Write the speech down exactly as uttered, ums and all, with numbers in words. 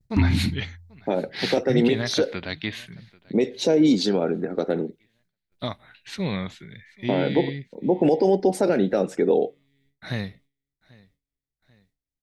そうなんですね。はい。博多に見てめっちゃ、なかっただけっすね。めっちゃいいジムあるんで、博多に。あ、そうなんですね。はい。僕、へえ。僕もともと佐賀にいたんですけど、はい。